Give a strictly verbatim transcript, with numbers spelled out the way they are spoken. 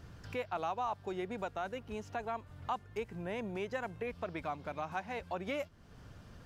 के अलावा आपको ये भी बता दें कि इंस्टाग्राम अब एक नए मेजर अपडेट पर भी काम कर रहा है और ये